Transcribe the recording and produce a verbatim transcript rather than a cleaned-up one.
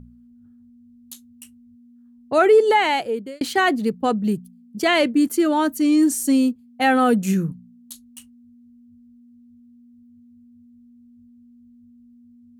Orílẹ̀-èdè Czech Republic jẹ́ ibi tí wọ́n ti ń sin ẹran jù.